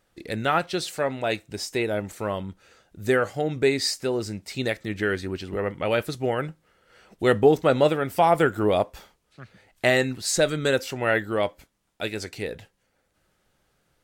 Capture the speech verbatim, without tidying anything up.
And not just from, like, the state I'm from. Their home base still is in Teaneck, New Jersey, which is where my wife was born, where both my mother and father grew up, and seven minutes from where I grew up, like, as a kid.